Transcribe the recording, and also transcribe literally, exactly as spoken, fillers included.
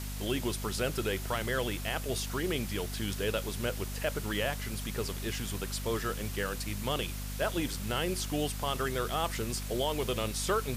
The league was presented a primarily Apple streaming deal Tuesday that was met with tepid reactions because of issues with exposure and guaranteed money. That leaves nine schools pondering their options, along with an uncertain